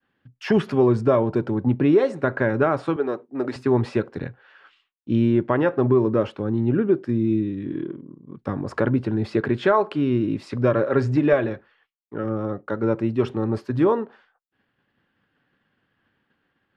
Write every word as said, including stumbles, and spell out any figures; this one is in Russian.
чувствовалась, да, вот эта вот неприязнь такая, да, особенно на гостевом секторе. И понятно было, да, что они не любят, и там оскорбительные все кричалки, и всегда разделяли, э, когда ты идешь на, на стадион,